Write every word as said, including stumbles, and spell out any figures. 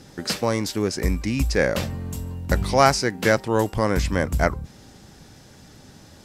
explains to us in detail a classic death row punishment at